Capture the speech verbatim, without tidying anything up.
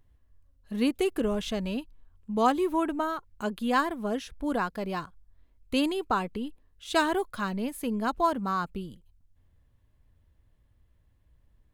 હૃતિક રોશને બોલિવૂડમાં અગિયાર વર્ષ પૂરા કર્યા, તેની પાર્ટી શાહરુખ ખાને સિંગાપોરમાં આપી.